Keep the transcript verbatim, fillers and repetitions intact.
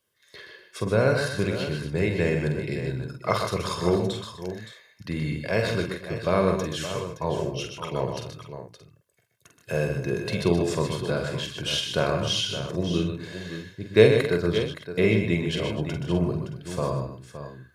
Vandaag wil ik je meenemen in een achtergrond die eigenlijk bepalend is voor al onze klanten. En de titel van vandaag is bestaanswonden. Ik denk dat als ik één ding zou moeten noemen van